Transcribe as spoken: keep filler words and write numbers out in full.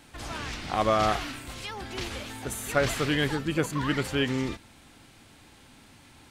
Aber das heißt natürlich nicht, dass ich das gewinne, deswegen